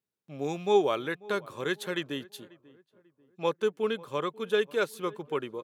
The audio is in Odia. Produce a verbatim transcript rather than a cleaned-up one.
ମୁଁ ମୋ' ୱାଲେଟଟା ଘରେ ଛାଡ଼ି ଦେଇଚି । ମତେ ପୁଣି ଘରକୁ ଯାଇକି ଆସିବାକୁ ପଡ଼ିବ ।